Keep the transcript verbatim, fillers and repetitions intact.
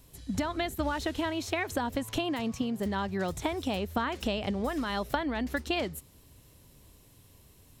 Don't miss the Washoe County Sheriff's Office K nine Team's inaugural ten K, five K, and one mile fun run for kids.